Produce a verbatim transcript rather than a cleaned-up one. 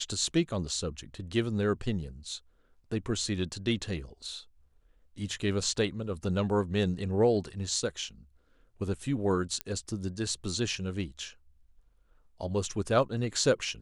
to speak on the subject had given their opinions, they proceeded to details. Each gave a statement of the number of men enrolled in his section, with a few words as to the disposition of each. Almost without an exception,